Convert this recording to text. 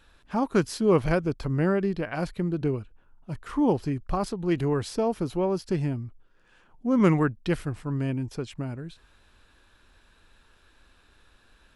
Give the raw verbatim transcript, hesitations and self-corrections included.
How could Sue have had the temerity to ask him to do it? A cruelty possibly to herself as well as to him. Women were different from men in such matters.